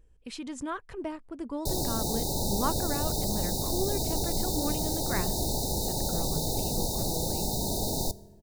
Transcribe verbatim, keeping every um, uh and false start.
If she does not come back with the golden goblet, lock her out and let her cool her temper till morning on the grass, said the girl on the table cruelly.